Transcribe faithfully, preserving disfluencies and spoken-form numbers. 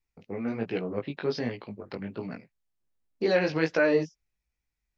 Patrones meteorológicos en el comportamiento humano. Y la respuesta es